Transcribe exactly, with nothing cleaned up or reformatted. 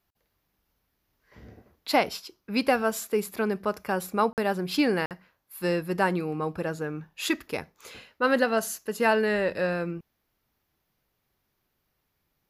Cześć, witam Was z tej strony podcast Małpy Razem Silne w wydaniu Małpy Razem Szybkie. Mamy dla Was specjalny um,